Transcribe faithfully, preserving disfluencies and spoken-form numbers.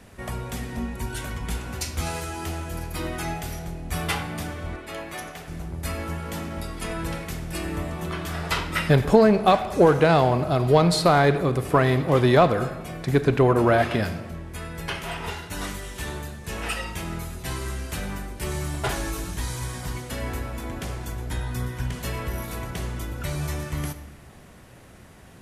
And pulling up or down on one side of the frame or the other to get the door to rack in.